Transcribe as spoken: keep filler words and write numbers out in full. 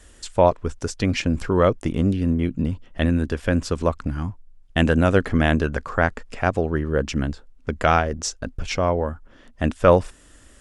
fought with distinction throughout the Indian Mutiny and in the defense of Lucknow, and another commanded the crack cavalry regiment, the Guides, at Peshawar, and fell